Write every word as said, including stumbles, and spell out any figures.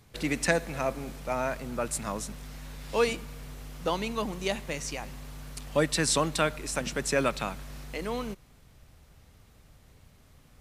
Aktivitäten haben da in Walzenhausen. Hoy, domingo es un día especial. Heute Sonntag ist ein spezieller Tag. En un